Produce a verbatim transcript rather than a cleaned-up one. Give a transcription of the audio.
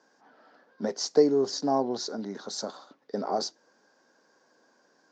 met styl snavels in die gesig en as